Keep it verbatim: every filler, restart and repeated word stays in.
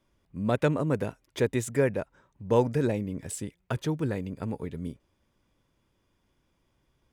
ꯃꯇꯝ ꯑꯃꯗ ꯆꯠꯇꯤꯁꯒꯔꯗ ꯕꯧꯙ ꯂꯥꯏꯅꯤꯡ ꯑꯁꯤ ꯑꯆꯧꯕ ꯂꯥꯏꯅꯤꯡ ꯑꯃ ꯑꯣꯏꯔꯝꯃꯤ꯫